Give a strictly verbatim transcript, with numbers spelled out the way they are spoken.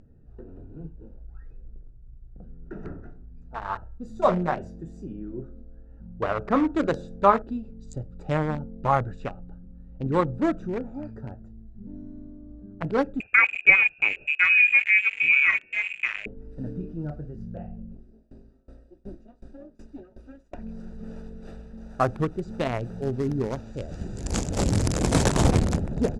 Ah, so nice to see you. Welcome to the Starkey Cetera Barbershop and your virtual haircut. I'd like to... And I'm picking up in this bag. I'll put this bag over your head. Yes,